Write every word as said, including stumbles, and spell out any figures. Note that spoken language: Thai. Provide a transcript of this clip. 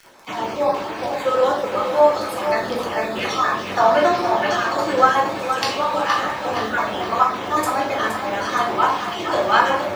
พวกพวกชูรสหรือว่าพวกสารกันบูดอะไรอย่างเงี้ยค่ะแต่ว่าไม่ต้องห่วงนะคะก็คือว่าว่าว่าพวกอาหารพวกนั้นทำเองก็น่าจะไม่เป็นอะไรนะคะหรือว่าถ้าเกิดว่า